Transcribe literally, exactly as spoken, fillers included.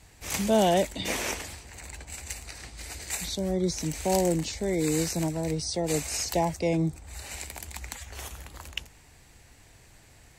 But there's already some fallen trees, and I've already started stacking